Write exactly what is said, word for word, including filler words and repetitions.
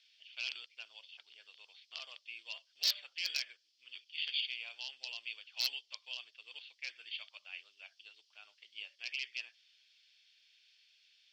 egy felelőtlen ország, ugye ez az orosz narratíva, vagy ha tényleg mondjuk kis eséllyel van valami, vagy hallottak valamit az oroszok, ezzel is akadályozzák, hogy az ukránok egy ilyet meglépjenek.